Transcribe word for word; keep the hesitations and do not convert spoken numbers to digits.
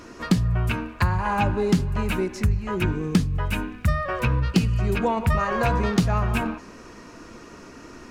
I will give it to you if you want my loving charm.